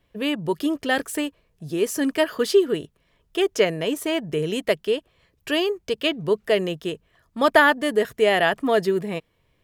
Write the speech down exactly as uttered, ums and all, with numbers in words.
وے booking clerk سے یہ سن کر خوشی ہوئی کہ چنئی سے دہلی تک کے ٹرین ٹکٹ بک کرنے کے متعدد اختیارات موجود ہیں۔